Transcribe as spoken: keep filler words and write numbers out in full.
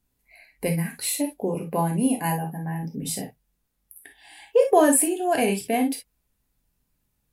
به نقش قربانی علاقه‌مند میشه. یه بازی رو اریک بنت